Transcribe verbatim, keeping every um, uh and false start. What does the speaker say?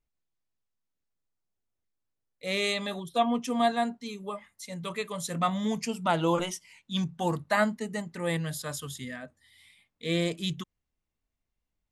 Eh, me gusta mucho más la antigua, siento que conserva muchos valores importantes dentro de nuestra sociedad. Eh, ¿y tú?